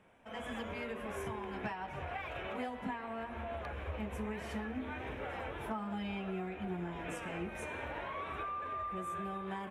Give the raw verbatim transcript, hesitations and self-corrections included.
This is a beautiful song about willpower, intuition, following your inner landscapes. Because no matter